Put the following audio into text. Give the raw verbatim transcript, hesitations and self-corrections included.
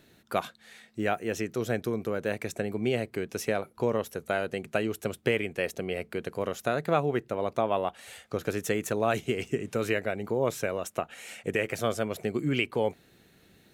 Ja, ja siitä usein tuntuu, että ehkä sitä niin kuin miehekkyyttä siellä korostetaan jotenkin, tai just semmoista perinteistä miehekkyyttä korostetaan ehkä vähän huvittavalla tavalla, koska sitten se itse laji ei, ei tosiaankaan niin kuin ole sellaista, että ehkä se on semmoista niin kuin ylikom